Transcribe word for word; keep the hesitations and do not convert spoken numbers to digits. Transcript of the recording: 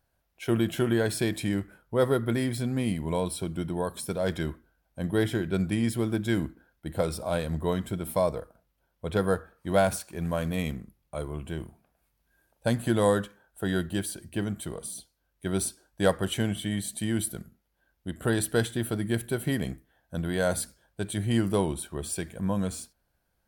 Truly, truly, I say to you, whoever believes in me will also do the works that I do, and greater than these will they do, because I am going to the Father. Whatever you ask in my name, I will do. Thank you, Lord, for your gifts given to us. Give us the opportunities to use them. We pray especially for the gift of healing, and we ask that you heal those who are sick among us,